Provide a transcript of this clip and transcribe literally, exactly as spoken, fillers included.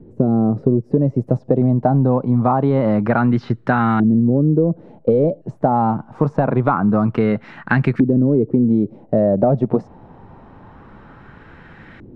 Questa soluzione si sta sperimentando in varie eh, grandi città nel mondo e sta forse arrivando anche, anche qui da noi, e quindi eh, da oggi possiamo